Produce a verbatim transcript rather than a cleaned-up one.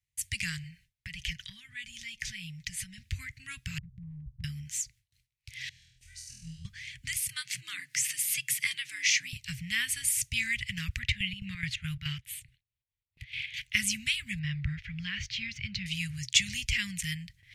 has begun, but it can already lay claim to some important robotic milestones. First of all, this month marks the sixth anniversary of NASA's Spirit and Opportunity Mars robots. As you may remember from last year's interview with Julie Townsend,